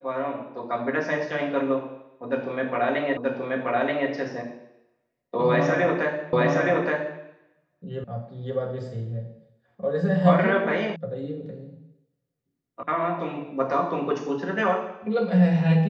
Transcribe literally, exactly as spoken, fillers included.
कह रहा हूँ तो कंप्यूटर साइंस ज्वाइन कर लो, उधर तुम्हें पढ़ा लेंगे उधर तुम्हें पढ़ा लेंगे अच्छे से। तो ऐसा भी हाँ होता है तो ऐसा भी होता है। ये आपकी ये बात भी सही है। और जैसे और हैकिंग, भाई, बताइए बताइए। हाँ हाँ, तुम बताओ, तुम कुछ पूछ रहे थे और। मतलब है, हैकिंग